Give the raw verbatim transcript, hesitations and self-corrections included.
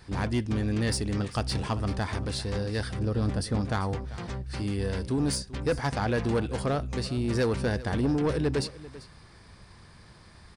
العديد من الناس اللي ما لقاتش الحظ نتاعها باش ياخذ الاورينتاسيون نتاعو في تونس يبحث على دول اخرى باش يزاول فيها التعليم والا باش